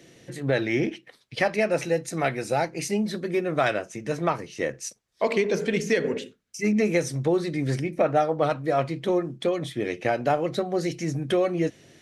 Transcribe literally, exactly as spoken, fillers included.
Überlegt. Ich hatte ja das letzte Mal gesagt, ich singe zu Beginn ein Weihnachtslied. Das mache ich jetzt. Okay, das finde ich sehr gut. Ich singe jetzt ein positives Lied, weil darüber hatten wir auch die Ton Tonschwierigkeiten. Dazu muss ich diesen Ton jetzt